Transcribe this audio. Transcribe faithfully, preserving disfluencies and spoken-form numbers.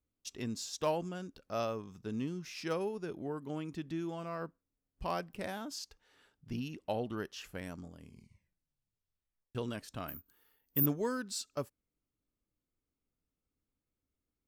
installment of the new show that we're going to do on our podcast, The Aldrich Family. Till next time. In the words of